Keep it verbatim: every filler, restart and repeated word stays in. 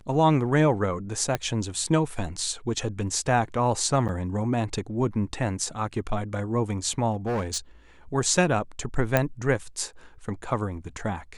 Along the railroad, the sections of snow fence, which had been stacked all summer in romantic wooden tents occupied by roving small boys, were set up to prevent drifts from covering the track.